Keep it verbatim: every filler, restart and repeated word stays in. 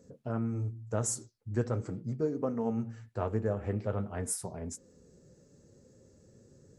Ähm, das wird dann von eBay übernommen, da wird der Händler dann eins zu eins